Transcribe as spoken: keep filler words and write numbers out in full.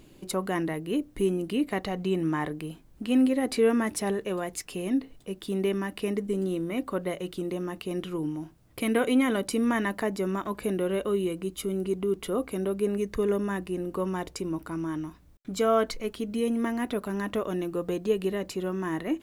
ogandagi, pinygi kata din margi. Gin gi ratiro machal e wach kend, e kinde ma kend dhi nyime koda e kinde ma kend rumo. Kendo inyalo tim mana ka joma okendore oyie gi chunygi duto kendo gin gi thuolo ma gin go mar timo kamano. Joot e kidieny ma ng'ato ka ng'ato onego bedie gi ratiro mare